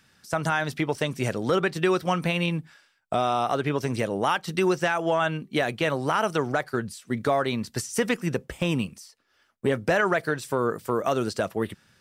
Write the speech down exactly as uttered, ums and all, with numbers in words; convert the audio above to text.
Sometimes people think he had a little bit to do with one painting. Uh, other people think he had a lot to do with that one. Yeah, again, a lot of the records regarding specifically the paintings, we have better records for for other of the stuff where we could